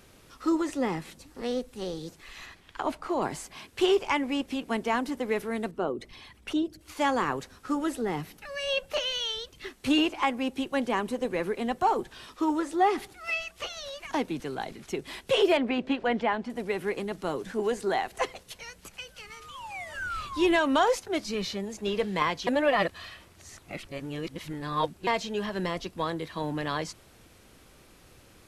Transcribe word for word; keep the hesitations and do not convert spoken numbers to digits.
Who was left? Repeat. Of course. Pete and Repeat went down to the river in a boat. Pete fell out. Who was left? Repeat. Pete and Repeat went down to the river in a boat. Who was left? Repeat. I'd be delighted to. Pete and Repeat went down to the river in a boat. Who was left? I can't take it anymore. You know, most magicians need a magic... Imagine you have a magic wand at home and I...